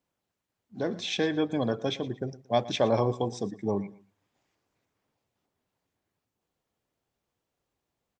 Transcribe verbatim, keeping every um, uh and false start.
لعبة الشاي دي يا ابني ما لعبتهاش قبل كده، ما قعدتش على القهوة خالص قبل كده ولا.